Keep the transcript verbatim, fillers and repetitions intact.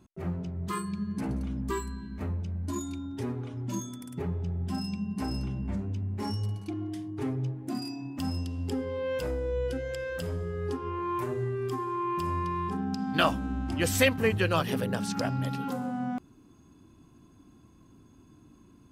No, you simply do not have enough scrap metal.